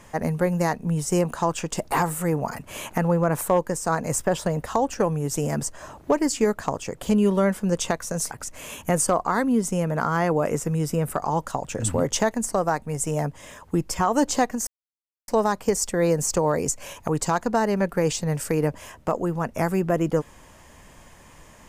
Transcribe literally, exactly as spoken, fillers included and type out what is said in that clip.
and bring that museum culture to everyone. And we want to focus on, especially in cultural museums, what is your culture? Can you learn from the Czechs and Slovaks? And so our museum in Iowa is a museum for all cultures. Mm-hmm. We're a Czech and Slovak museum. We tell the Czech and Slovak history and stories, and we talk about immigration and freedom, but we want everybody to